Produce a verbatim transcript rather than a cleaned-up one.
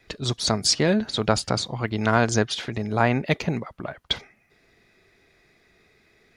substanziell, sodass das Original selbst für den Laien erkennbar bleibt.